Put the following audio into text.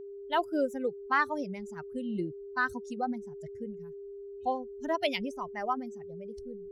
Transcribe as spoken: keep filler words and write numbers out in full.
แล้วคือสรุปป้าเขาเห็นแมงสาบขึ้นหรือป้าเขาคิดว่าแมงสาบจะขึ้นคะเพราะเพราะถ้าเป็นอย่างที่สองแปลว่าแมงสาบยังไม่ได้ขึ้น